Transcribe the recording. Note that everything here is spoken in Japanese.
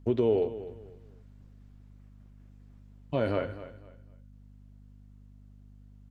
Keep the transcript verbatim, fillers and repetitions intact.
ほど。はいはいはいはいはい。